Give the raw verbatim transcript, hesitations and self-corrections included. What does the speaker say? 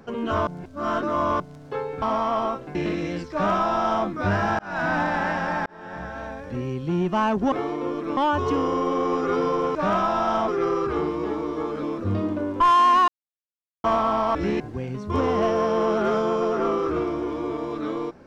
No, no, no, please come back. Believe I want you to come. I always will.